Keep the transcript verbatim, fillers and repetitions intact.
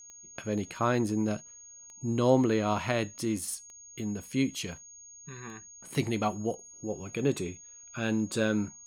of any kinds, in that normally our head is in the future, mm-hmm. thinking about what, what we're going to do. And um,